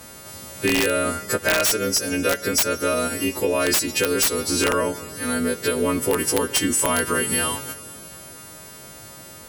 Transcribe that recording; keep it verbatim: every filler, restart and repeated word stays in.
The uh, capacitance and inductance have uh, equalized each other, so it's zero, and I'm at uh, one forty-four point two five right now.